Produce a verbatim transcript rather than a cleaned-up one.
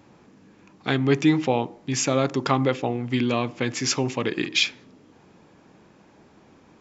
I am waiting for Misael to come back from Villa Francis Home for The Aged